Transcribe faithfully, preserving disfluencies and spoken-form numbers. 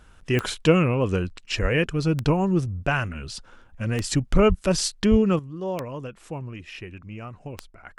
The external of the chariot was adorned with banners, and a superb festoon of laurel that formerly shaded me on horseback.